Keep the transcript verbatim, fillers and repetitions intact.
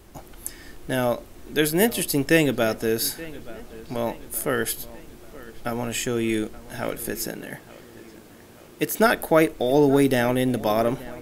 Now, there's an interesting thing about this. Well, first, I want to show you how it fits in there. It's not quite all the way down in the bottom.